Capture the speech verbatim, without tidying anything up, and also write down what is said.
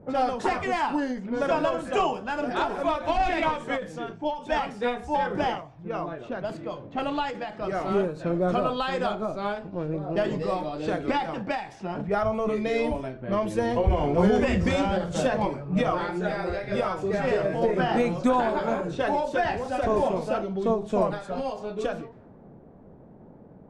No, check it out. Squeeze, let, let, let him do it. Let him do it. All y'all bitches. Fall back, son. Fall back. Yo, check. Let's go. Turn the light back up, son. Yeah, turn back Turn the light up, son. There you go. Check back to back, son. If y'all don't know the name, know what I'm saying? Hold on. The movie, check it. Yo, yo, yeah, fall back. Big dog. Check it. Fall back, son. Come on, son. Check it.